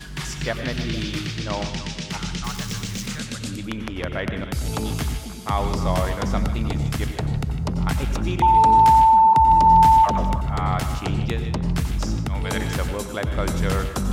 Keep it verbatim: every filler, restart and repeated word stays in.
It's definitely, you know, uh, not as physical, but living here, right? You know, any house or, you know, something is different. Uh, experience a lot of uh, changes, you know, whether it's a work-life culture,